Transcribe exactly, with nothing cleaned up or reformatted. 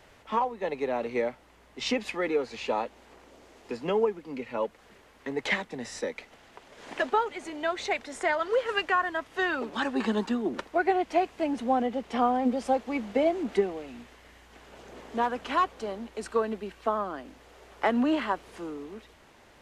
How are we gonna get out of here? The ship's radios are shot. There's no way we can get help. And the captain is sick. The boat is in no shape to sail, and we haven't got enough food. What are we gonna do? We're gonna take things one at a time, just like we've been doing. Now, the captain is going to be fine, and we have food,